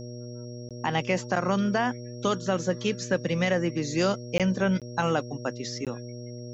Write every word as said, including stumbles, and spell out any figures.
En aquesta ronda tots els equips de primera divisió entren en la competició.